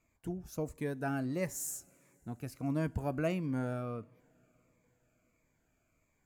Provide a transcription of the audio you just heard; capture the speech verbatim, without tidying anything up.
tout, sauf que dans l'Est. Donc, est-ce qu'on a un problème? Euh,